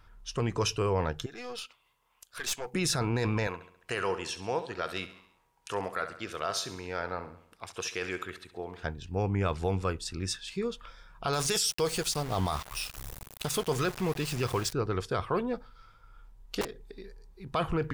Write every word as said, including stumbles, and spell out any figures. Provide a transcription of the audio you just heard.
στον εικοστό αιώνα κυρίως, χρησιμοποίησαν ναι μεν τερορισμό, δηλαδή τρομοκρατική δράση, μια, έναν αυτοσχέδιο εκρηκτικό μηχανισμό, μια βόμβα υψηλής ισχύως, αλλά δεν στόχευσαν αμάχους. Και αυτό το βλέπουμε ότι έχει διαχωριστεί τα τελευταία χρόνια και υπάρχουν